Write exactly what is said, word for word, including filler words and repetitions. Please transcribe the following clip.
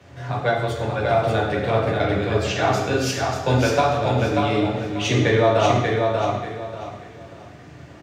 Apoi a fost completat un articlat pe care îl vedeți și astăzi, completat, completat ei și în perioada